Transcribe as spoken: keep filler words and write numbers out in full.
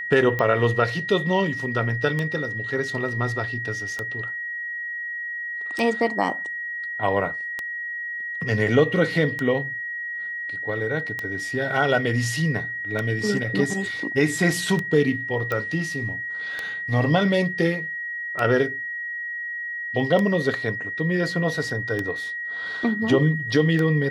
pero para los bajitos no, y fundamentalmente las mujeres son las más bajitas de estatura. Es verdad. Ahora, en el otro ejemplo, que ¿cuál era? Que te decía, ah, la medicina, la medicina, que es, ese es súper importantísimo. Normalmente, a ver, pongámonos de ejemplo, tú mides unos sesenta y dos, yo, Ujú. yo mido un